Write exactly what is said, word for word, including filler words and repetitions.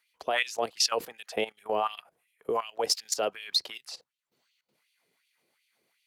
players like yourself in the team who are who are Western Suburbs kids?